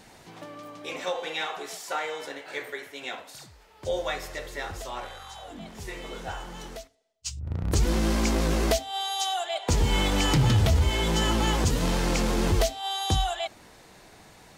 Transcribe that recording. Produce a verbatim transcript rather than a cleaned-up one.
in helping out with sales and everything else. Always steps outside of it. Simple as that.